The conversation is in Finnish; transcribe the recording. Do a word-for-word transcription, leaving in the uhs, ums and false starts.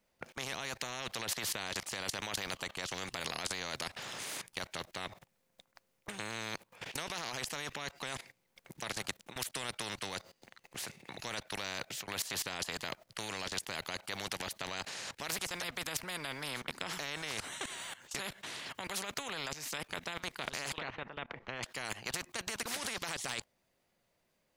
mihin ajetaan autolla sisään ja sitten siellä se masina tekee sun ympärillä asioita. Ja tota, mm, ne on vähän ahdistavia paikkoja. Varsinkin musta tuonne tuntuu, että kun se kone tulee sulle sisään siitä tuulilasista ja kaikkea muuta vastaavaa. Ja varsinkin sen ei pitäisi mennä niin, Mika. Ei niin. Se, onko sulla tuulilasissa ehkä tää vika, että se tulee sieltä läpi? Ehkä. Ja sitten tietenkin muutenkin vähän säik.